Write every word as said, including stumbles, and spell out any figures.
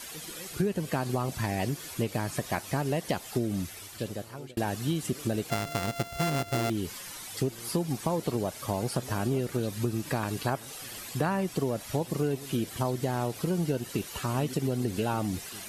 เพื่อทำการวางแผนในการสกัดกั้นและจับกุมจนกระทั่งเวลา ยี่สิบนาฬิกาสามสิบห้านาทีชุดซุ่มเฝ้าตรวจของสถานีเรือบึงกาฬครับได้ตรวจพบเรือกีบเพลายาวเครื่องยนต์ติดท้ายจำนวนหนึ่งลำ